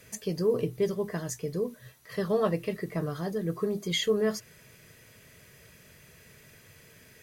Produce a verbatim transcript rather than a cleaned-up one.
Carrasquedo et Pedro Carrasquedo créeront avec quelques camarades le comité chômeurs.